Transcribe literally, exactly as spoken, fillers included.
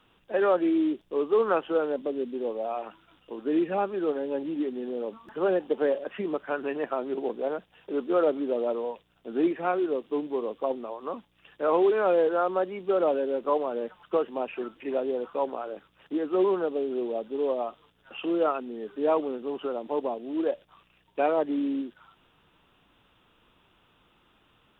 အဲ့တော့ဒီဟိုသုံးနာဆွဲရတဲ့ပတ်သက်ပြီးတော့ကဟိုဒရီထားပြီးတော့နိုင်ငံကြီးတွေအနေနဲ့တော့တစ်ဖက်တစ်ဖက်အစီမခံနိုင်တဲ့ဟာမျိုးပေါ့ဗျာနော်အဲ့လိုပြောရပြီးတော့ကတော့ဒရီထားပြီးတော့သုံးဖို့တော့ကောင်းတာပေါ့နော်အဲ့ဟိုလည်းရာမကြီးပြောတာလည်းကောင်းပါတယ် Scott Marshall ပြည်လာရတယ်ကောင်းပါတယ်ဒီအစိုးရနဲ့ပြည်လို့ကသူတို့ကအစိုးရအနေနဲ့တရားဝင်သုံးဆွဲတာမဟုတ်ပါဘူးတဲ့ဒါကဒီ